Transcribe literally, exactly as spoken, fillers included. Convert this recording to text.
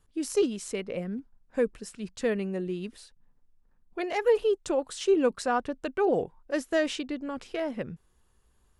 You see, said Em, hopelessly turning the leaves, whenever he talks she looks out at the door, as though she did not hear him.